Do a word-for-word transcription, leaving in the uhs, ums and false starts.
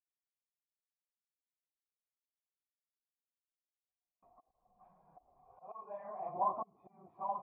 Hello there, and welcome to Sean